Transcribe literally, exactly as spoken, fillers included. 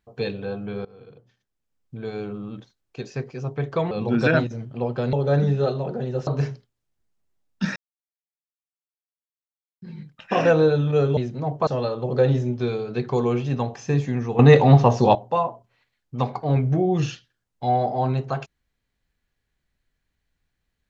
s'appelle le, le, le- quel- c'est- qu'elle s'appelle comment? Le deuxième. L'organisme, l'organi- l'organisa- l'organisation de travers le- le- l'organisme, non pas sur la- l'organisme de- d'écologie. Donc c'est une journée, on s'assoit pas, donc on bouge, on, on est actif.